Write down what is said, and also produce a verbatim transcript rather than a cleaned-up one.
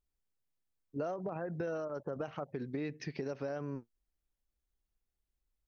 لا، بحب اتابعها في البيت كده، فاهم؟